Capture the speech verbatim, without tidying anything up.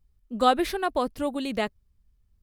গবেষণাপত্রগুলি দেখ